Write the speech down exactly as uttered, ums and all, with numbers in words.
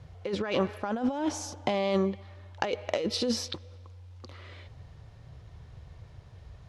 is right in front of us, and I, it's just,